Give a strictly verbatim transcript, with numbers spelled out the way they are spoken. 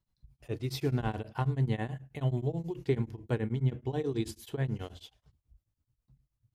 Adicionar amanhã é um longo tempo para minha playlist Sueños